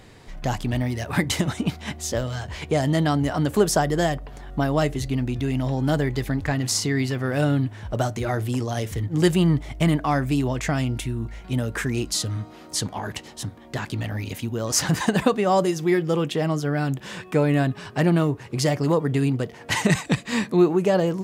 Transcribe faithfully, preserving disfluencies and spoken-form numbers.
documentary that we're doing. So uh, yeah, and then on the on the flip side of that, my wife is going to be doing a whole nother different kind of series of her own about the R V life and living in an R V while trying to, you know, create some some art, some documentary, if you will. So there'll be all these weird little channels around going on. I don't know exactly what we're doing, but we, we got a